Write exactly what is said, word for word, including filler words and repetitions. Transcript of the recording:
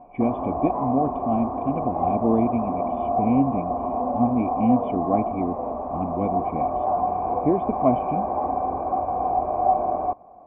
just a bit more time kind of elaborating and expanding on the answer right here on Weather Jazz. Here's the question.